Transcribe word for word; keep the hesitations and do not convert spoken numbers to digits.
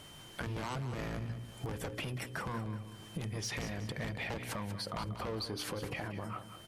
A young man with a pink comb in his hand and headphones on poses for the camera.